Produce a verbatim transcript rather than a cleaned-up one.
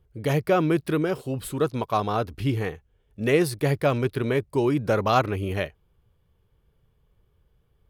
گهکامیتر میں خوبصورت مقامات بھی ہیں نیز گهکامیتر میں کوئی دربار نہیں ہے.